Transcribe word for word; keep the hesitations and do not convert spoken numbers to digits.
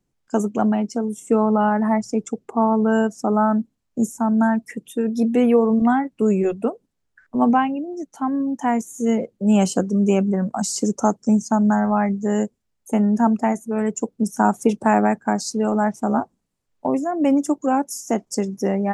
Kazıklamaya çalışıyorlar, her şey çok pahalı falan, insanlar kötü gibi yorumlar duyuyordum. Ama ben gidince tam tersini yaşadım diyebilirim. Aşırı tatlı insanlar vardı. Senin tam tersi böyle çok misafirperver karşılıyorlar falan. O yüzden beni çok rahat hissettirdi.